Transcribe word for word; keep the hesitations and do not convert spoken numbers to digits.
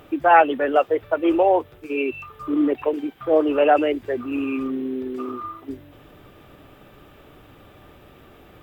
ospitali per la festa dei morti in condizioni veramente di